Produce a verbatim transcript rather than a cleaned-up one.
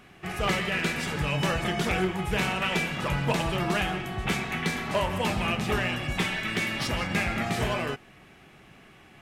So against the lovers and clothes and I got bombed around. All for my dreams, shot down a color.